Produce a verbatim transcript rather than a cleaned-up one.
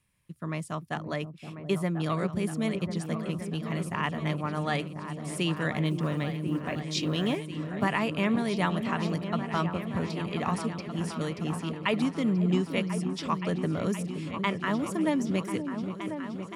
for myself that like is a meal replacement. It just like makes me kind of sad, and I want to like savor and enjoy my food by chewing it. But I am really down with having like a bump of protein. It also tastes really tasty. I do the Nufix chocolate the most, and I will sometimes mix it